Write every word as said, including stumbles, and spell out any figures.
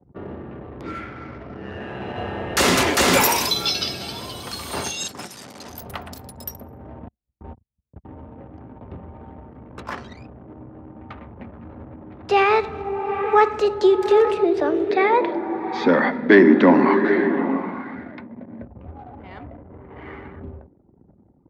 Dad, what did you do to them, Dad? Sarah, baby, don't look.